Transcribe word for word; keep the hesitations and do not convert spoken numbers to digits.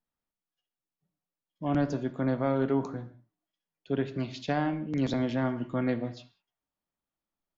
One to wykonywały ruchy, których nie chciałem i nie zamierzałem wykonywać.